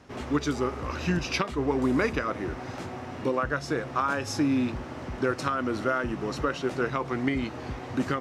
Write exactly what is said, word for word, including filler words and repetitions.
which is a, a huge chunk of what we make out here. But like I said, I see their time as valuable, especially if they're helping me become